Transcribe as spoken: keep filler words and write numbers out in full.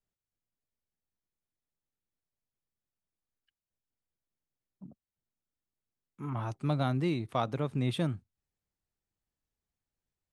Mahatma Gandhi, father of nation.